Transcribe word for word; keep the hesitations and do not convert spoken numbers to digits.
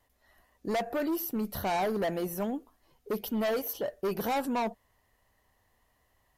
La police mitraille la maison et Kneissl est gravement